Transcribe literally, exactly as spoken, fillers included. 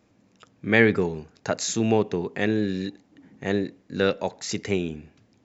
Marigold Tatsumoto and and L'Occitane